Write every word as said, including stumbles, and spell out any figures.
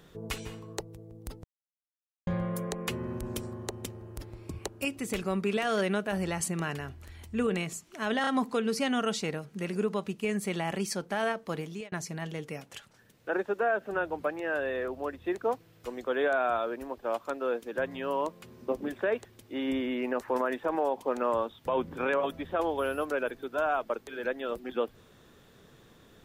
Este es el compilado de notas de la semana. Lunes, hablábamos con Luciano Rollero, del grupo piquense La Risotada, por el Día Nacional del Teatro. La Risotada es una compañía de humor y circo. Con mi colega venimos trabajando desde el año dos mil seis y nos formalizamos, con, nos baut- rebautizamos con el nombre de La Risotada a partir del año dos mil doce.